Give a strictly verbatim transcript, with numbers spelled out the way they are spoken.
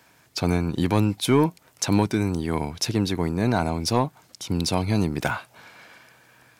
저는 이번 주 잠 못 드는 이유 책임지고 있는 아나운서 김정현입니다.